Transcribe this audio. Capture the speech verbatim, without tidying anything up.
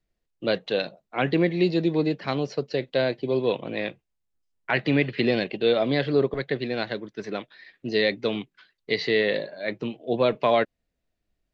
But ultimately যদি বলি, Thanos হচ্ছে একটা কি বলবো মানে আলটিমেট ভিলেন আর কি। তো আমি আসলে ওরকম একটা ভিলেন আশা করতেছিলাম, যে একদম এসে একদম ওভার পাওয়ার